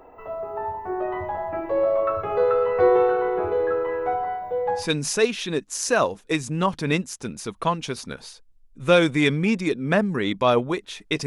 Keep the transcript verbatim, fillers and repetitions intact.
Sensation itself is not an instance of consciousness, though the immediate memory by which it